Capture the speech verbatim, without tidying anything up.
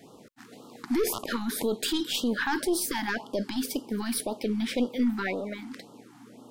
This course will teach you how to set up the basic voice recognition environment.